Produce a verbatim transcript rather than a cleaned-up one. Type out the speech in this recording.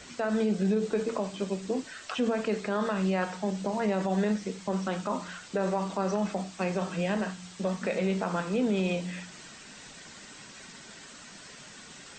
ta mise de côté quand tu retournes, tu vois quelqu'un marié à trente ans et avant même ses trente-cinq ans d'avoir trois enfants. Par exemple, Rihanna. Donc, elle n'est pas mariée, mais